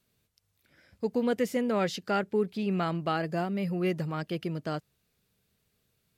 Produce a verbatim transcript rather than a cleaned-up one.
हुकूमत सिंध और शिकारपुर की इमाम बारगाह में हुए धमाके के मुताबिक